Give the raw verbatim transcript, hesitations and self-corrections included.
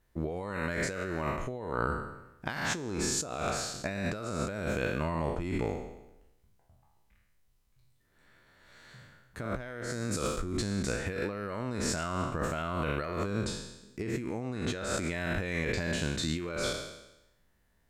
war and makes everyone poorer actually sucks and doesn't benefit normal people. Comparisons of Putin to Hitler only sound profound and relevant if you only just began paying attention to U S